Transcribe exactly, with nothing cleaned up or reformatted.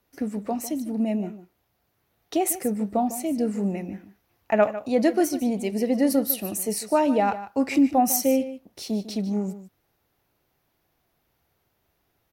que vous pensez de vous-même? Qu'est-ce que vous pensez de vous-même? Alors, il y a deux possibilités, vous avez deux options. C'est soit il n'y a aucune pensée qui, qui vous